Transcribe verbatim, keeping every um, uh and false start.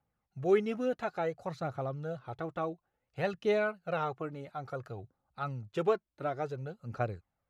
बयनिबो थाखाय खर्सा खालामनो हाथावथाव हेल्थकेयार राहाफोरनि आंखालखौ आं जोबोद रागा जोंनो ओंखारो!